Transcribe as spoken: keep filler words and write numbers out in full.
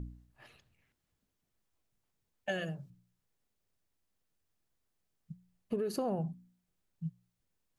예. 그래서